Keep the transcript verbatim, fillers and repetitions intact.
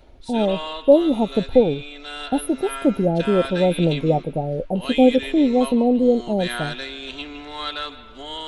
Oh, there you have the pull. I suggested the idea to Rosamond the other day, and she gave a true Rosamondian answer.